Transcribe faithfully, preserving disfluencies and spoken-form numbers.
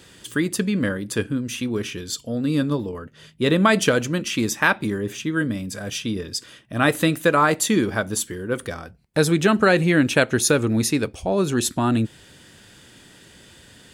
free to be married to whom she wishes, only in the Lord. Yet in my judgment she is happier if she remains as she is, and I think that I too have the Spirit of God. As we jump right here in chapter seven, we see that Paul is responding